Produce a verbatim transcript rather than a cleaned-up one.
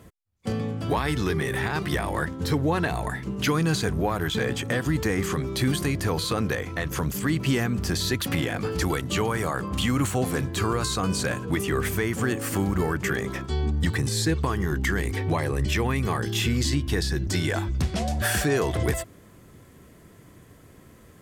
Why limit happy hour to one hour? Join us at Water's Edge every day from Tuesday till Sunday and from three p.m. to six p.m. to enjoy our beautiful Ventura sunset with your favorite food or drink. You can sip on your drink while enjoying our cheesy quesadilla, filled with